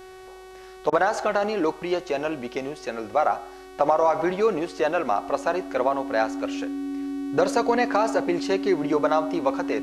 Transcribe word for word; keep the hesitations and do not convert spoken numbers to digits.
તો બનાસકાંઠાની લોકપ્રિય ચેનલ બીકે news channel દ્વારા તમારો આ વિડીયો ન્યૂઝ ચેનલમાં પ્રસારિત કરવાનો પ્રયાસ કરશે। દર્શકોને ખાસ અપીલ છે કે વિડીયો બનાવતી વખતે